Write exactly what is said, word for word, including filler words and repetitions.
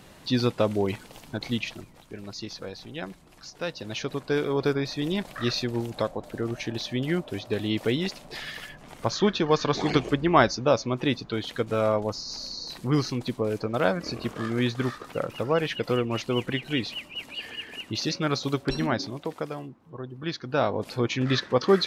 идти за тобой. Отлично. Теперь у нас есть своя свинья. Кстати, насчет вот, вот этой свиньи, если вы вот так вот приручили свинью, то есть дали ей поесть, по сути у вас рассудок поднимается. Да, смотрите, то есть когда у вас Уилсон типа это нравится, типа у него есть друг, товарищ, который может его прикрыть. Естественно, рассудок поднимается, но только когда он вроде близко, да, вот очень близко подходите